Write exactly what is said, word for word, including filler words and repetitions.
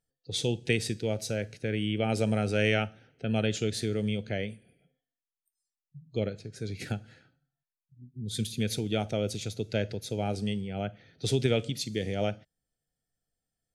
To jsou ty situace, které vás zamrazejí a ten mladý člověk si uvědomí, OK, got it, jak se říká. Musím s tím něco udělat a velice často to je to, co vás změní. Ale to jsou ty velký příběhy, ale